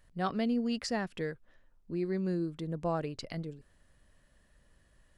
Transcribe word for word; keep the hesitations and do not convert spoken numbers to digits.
Not many weeks after, we removed in a body to Enderley.